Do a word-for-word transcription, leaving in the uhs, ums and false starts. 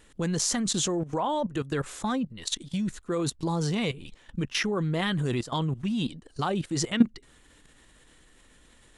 When the senses are robbed of their fineness, youth grows blasé, mature manhood is ennuyed, life is empty.